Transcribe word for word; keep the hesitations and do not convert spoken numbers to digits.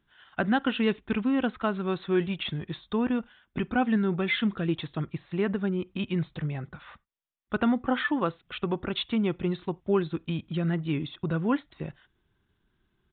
Однако же я впервые рассказываю свою личную историю, приправленную большим количеством исследований и инструментов. Потому прошу вас, чтобы прочтение принесло пользу и, я надеюсь, удовольствие,